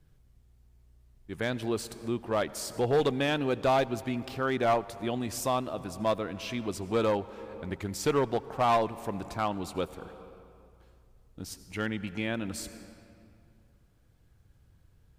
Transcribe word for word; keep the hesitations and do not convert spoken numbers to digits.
The evangelist Luke writes, "Behold, a man who had died was being carried out, the only son of his mother, and she was a widow, and a considerable crowd from the town was with her." This journey began in a